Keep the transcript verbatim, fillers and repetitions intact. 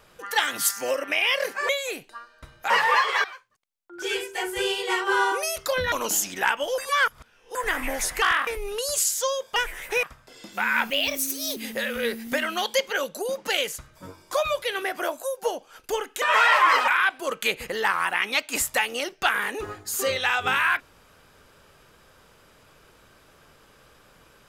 ¿Transformer? ¡Mi! ¡Chistasílabo! ¡Mi con la monosílabo! ¡Una mosca en mi sopa! Eh, a ver, sí, eh, pero no te preocupes. ¿Cómo que no me preocupo? ¿Por qué? Ah, porque la araña que está en el pan se la va a...